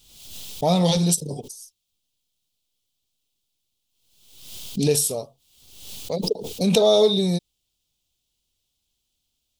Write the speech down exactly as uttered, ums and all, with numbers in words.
وانا الوحيد اللي لسه بدرس. لسه. انت انت بقى قول لي.